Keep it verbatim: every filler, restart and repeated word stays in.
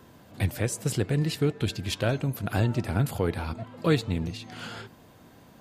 Ein Fest, das lebendig wird durch die Gestaltung von allen, die daran Freude haben. Euch nämlich.